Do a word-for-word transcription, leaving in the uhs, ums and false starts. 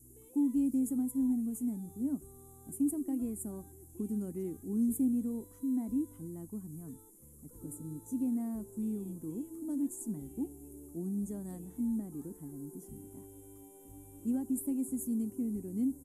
고기에 대해서만 사용하는 것은 아니고요. 생선 가게에서 고등어를 온세미로 한 마리 달라고 하면 그것은 찌개나 구이용으로 토막을 치지 말고 온전한 한 마리로 달라는 뜻입니다. 이와 비슷하게 쓸 수 있는 표현으로는